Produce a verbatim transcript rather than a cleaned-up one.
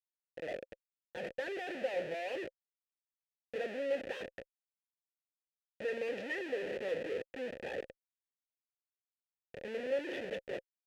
A standardowo robimy tak, że możemy sobie tutaj zmniejszyć